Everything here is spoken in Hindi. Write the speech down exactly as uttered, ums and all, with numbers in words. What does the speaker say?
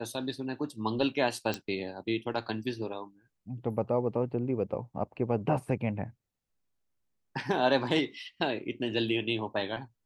ऐसा भी सुना है कुछ मंगल के आसपास भी है, अभी थोड़ा कंफ्यूज हो रहा हूँ तो बताओ बताओ जल्दी बताओ, आपके पास दस सेकेंड है। मैं। अरे भाई, इतने जल्दी नहीं हो पाएगा।